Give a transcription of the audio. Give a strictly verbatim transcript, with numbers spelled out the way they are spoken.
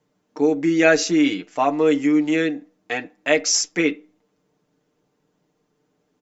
Kobayashi Farmer Union and Acexspade